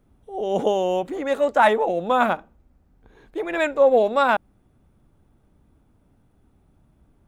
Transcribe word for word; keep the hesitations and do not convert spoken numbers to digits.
โอ้โหพี่ไม่เข้าใจผมอ่ะพี่ไม่ได้เป็นตัวผมอ่ะ